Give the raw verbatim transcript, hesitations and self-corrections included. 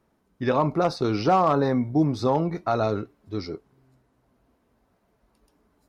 Il remplace Jean-Alain Boumsong à la de jeu.